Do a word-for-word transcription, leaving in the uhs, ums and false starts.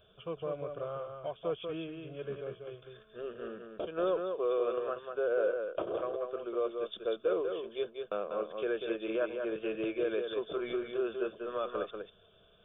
Sou Ramatra, Ostochi, Ingele. Şunu namazda Ramotlu'yu gösterdi. Çünkü az geleceğe, yan geleceğe gele, sofru yüzde sınırma kılış.